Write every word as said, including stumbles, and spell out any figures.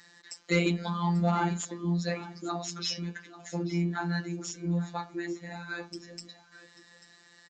Der Innenraum war einzelloser innen ausgeschmückt, von denen allerdings nur Fragmente erhalten sind.